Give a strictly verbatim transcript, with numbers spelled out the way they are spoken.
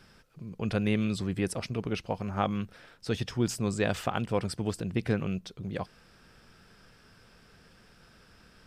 Unternehmen, so wie wir jetzt auch schon drüber gesprochen haben, solche Tools nur sehr verantwortungsbewusst entwickeln und irgendwie auch